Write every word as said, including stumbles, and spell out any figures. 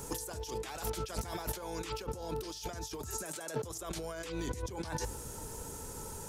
فرصت شد طرف تو کتم حرف اونی که بام دشمن شد. نظرت واسم مهم نی چون من